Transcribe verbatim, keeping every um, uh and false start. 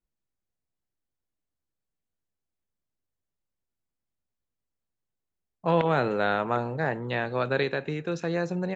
Oh alah, makanya kok dari tadi itu saya sebenarnya